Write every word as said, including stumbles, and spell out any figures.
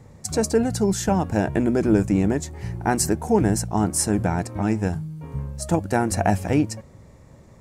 It's just a little sharper in the middle of the image, and the corners aren't so bad either. Stop down to F eight